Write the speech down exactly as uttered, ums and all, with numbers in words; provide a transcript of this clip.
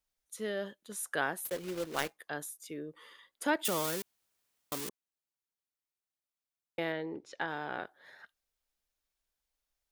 to discuss that he would like us to touch on. Um, and uh,